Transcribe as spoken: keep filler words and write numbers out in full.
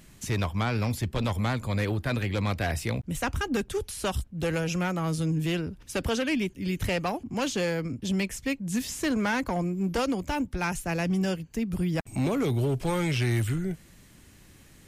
C'est normal, non? C'est pas normal qu'on ait autant de réglementation. Mais ça prend de toutes sortes de logements dans une ville. Ce projet-là, il est, il est très bon. Moi, je, je m'explique difficilement qu'on donne autant de place à la minorité bruyante. Moi, le gros point que j'ai vu,